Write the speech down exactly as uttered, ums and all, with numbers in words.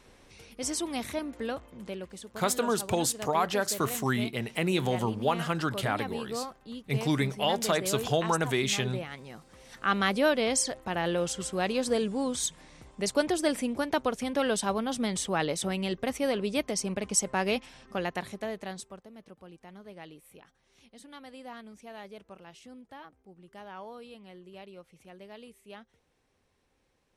Customers post projects for free in any of over one hundred categories, including all types of home renovation. A mayores, para los usuarios del bus, descuentos del cincuenta por ciento en los abonos mensuales o en el precio del billete siempre que se pague con la tarjeta de transporte metropolitano de Galicia. Es una medida anunciada ayer por la Xunta, publicada hoy en el Diario Oficial de Galicia.